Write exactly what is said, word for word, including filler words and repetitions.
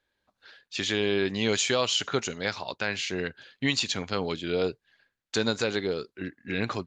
其实你有需要时刻准备好，但是运气成分，我觉得真的在这个人人口